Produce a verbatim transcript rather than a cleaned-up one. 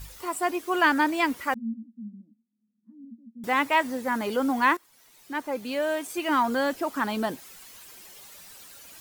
थासारिखौ लानानै आं दा गाज्रि जानायल' नङा, नाथाय बियो सिगाङावनो खेवखानायमोन।